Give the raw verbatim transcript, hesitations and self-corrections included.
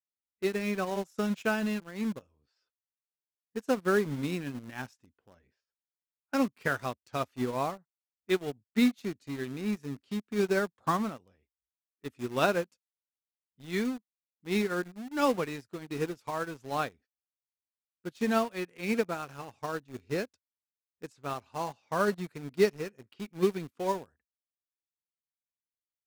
it ain't all sunshine and rainbows. It's a very mean and nasty place. I don't care how tough you are. It will beat you to your knees and keep you there permanently, if you let it. You, me, or nobody is going to hit as hard as life. But you know, it ain't about how hard you hit. It's about how hard you can get hit and keep moving forward.